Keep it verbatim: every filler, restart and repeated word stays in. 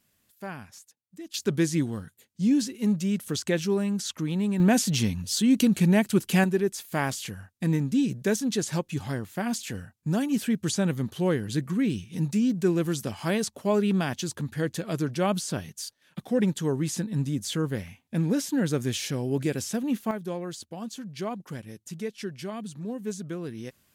Fast. Ditch the busy work. Use Indeed for scheduling, screening, and messaging so you can connect with candidates faster. And Indeed doesn't just help you hire faster. ninety-three percent of employers agree Indeed delivers the highest quality matches compared to other job sites, according to a recent Indeed survey. And listeners of this show will get a seventy-five dollars sponsored job credit to get your jobs more visibility at